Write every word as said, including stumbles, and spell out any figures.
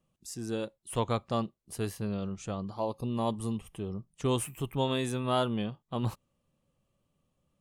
Size sokaktan sesleniyorum şu anda. Halkın nabzını tutuyorum. Çoğusu tutmama izin vermiyor ama